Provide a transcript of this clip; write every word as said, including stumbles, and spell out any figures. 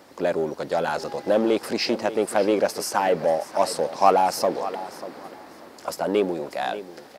le róluk a gyalázatot. Nemrég frissíthetnénk fel végre ezt a szájba asszolt halálszagot. Aztán némuljunk el.